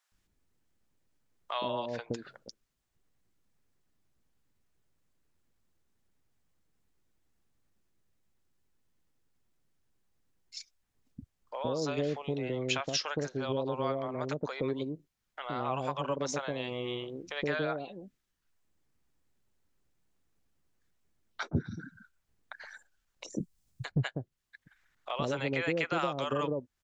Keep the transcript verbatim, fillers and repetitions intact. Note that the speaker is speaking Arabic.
اه اه اه فهمتك فهمت. فهمت. خلاص خلاص زي زي الفل، الفل. يعني مش عارف مش عارف اشكرك اشكرك ازاي ازاي والله والله على على المعلومات المعلومات القيمة القيمة دي. دي. انا انا هروح هروح اجرب اجرب مثلا، مثلا يعني يعني كده كده كده. يعني. خلاص خلاص انا انا كده كده كده كده هجرب. هجرب.